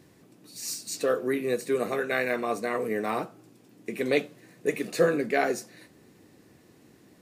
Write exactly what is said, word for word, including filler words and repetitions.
start reading it's doing one hundred ninety-nine miles an hour when you're not. It can make, they can turn the guys.